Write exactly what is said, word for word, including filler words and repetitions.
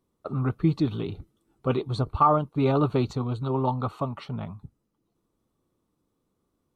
button repeatedly, but it was apparent the elevator was no longer functioning.